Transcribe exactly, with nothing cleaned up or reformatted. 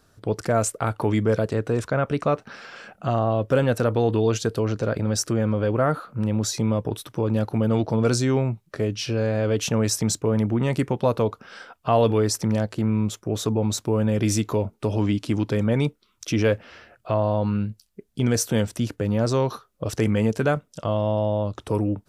podcast Ako vyberať é té efka napríklad. A pre mňa teda bolo dôležité to, že teda investujem v eurách, nemusím podstupovať nejakú menovú konverziu, keďže väčšinou je s tým spojený buď nejaký poplatok, alebo je s tým nejakým spôsobom spojené riziko toho výkyvu tej meny. Čiže um, investujem v tých peniazoch, v tej mene teda, uh, ktorú